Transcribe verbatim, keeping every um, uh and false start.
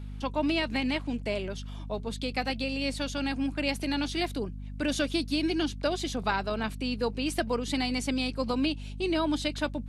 νοσοκομεία δεν έχουν τέλος, όπως και οι καταγγελίες όσων έχουν χρειαστεί να νοσηλευτούν. Προσοχή, κίνδυνος πτώσης οβάδων. Αυτή η ειδοποίηση θα μπορούσε να είναι σε μια οικοδομή, είναι όμως έξω από